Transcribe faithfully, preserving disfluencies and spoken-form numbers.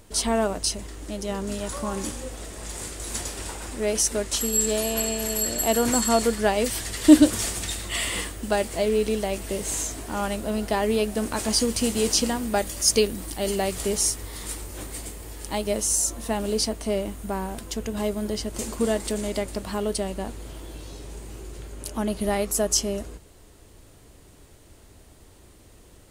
ছাড়াও আছে। এই যে আমি এখন রেস করছি। I don't know how to drive but I really like this. অনেক আমি গাড়ি একদম আকাশে উঠিয়ে দিয়েছিলাম but still I like this. I guess ফ্যামিলির সাথে বা ছোট ভাই বোনদের সাথে ঘোরার জন্য এটা একটা ভালো জায়গা। অনেক রাইডস আছে।